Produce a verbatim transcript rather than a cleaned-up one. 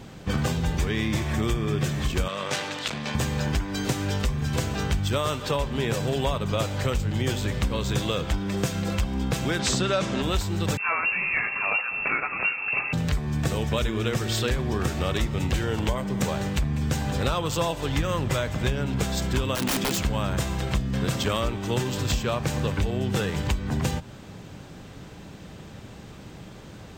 way you could, John. John taught me a whole lot about country music because he loved it. We'd sit up and listen to the... Nobody would ever say a word, not even during Martha White. And I was awful young back then, but still I knew just why. That John closed the shop for the whole day.